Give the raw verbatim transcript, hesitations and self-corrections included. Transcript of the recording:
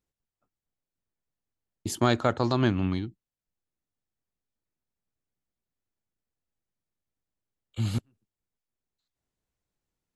İsmail Kartal'dan memnun muydun?